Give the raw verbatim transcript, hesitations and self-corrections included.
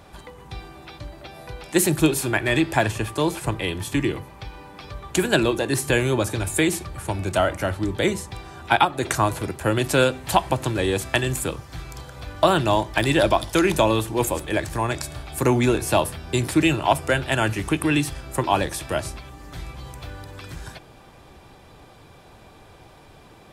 This includes the magnetic paddle shifters from A M Studio. Given the load that this steering wheel was going to face from the direct drive wheelbase, I upped the counts for the perimeter, top-bottom layers, and infill. All in all, I needed about thirty dollars worth of electronics for the wheel itself, including an off-brand N R G quick release from AliExpress.